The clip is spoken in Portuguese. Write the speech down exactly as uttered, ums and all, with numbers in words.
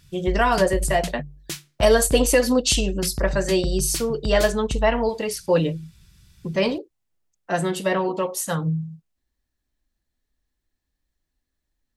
de drogas, etcétera, elas têm seus motivos para fazer isso e elas não tiveram outra escolha, entende? Elas não tiveram outra opção.